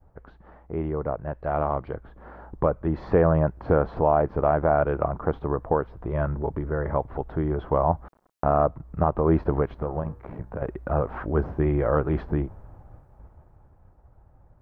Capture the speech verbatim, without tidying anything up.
A D O dot net data objects. But these salient uh, slides that I've added on Crystal reports at the end will be very helpful to you as well. Uh, not the least of which the link that, uh, with the, or at least the